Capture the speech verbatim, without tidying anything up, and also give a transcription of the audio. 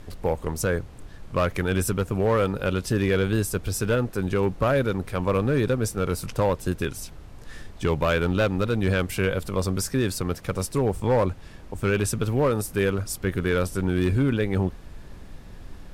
bakom sig. Varken Elizabeth Warren eller tidigare vicepresidenten Joe Biden kan vara nöjda med sina resultat hittills. Joe Biden lämnade New Hampshire efter vad som beskrivs som ett katastrofval, och för Elizabeth Warrens del spekuleras det nu i hur länge hon